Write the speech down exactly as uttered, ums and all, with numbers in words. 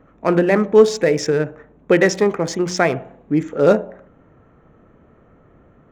On the lamppost there is a pedestrian crossing sign with a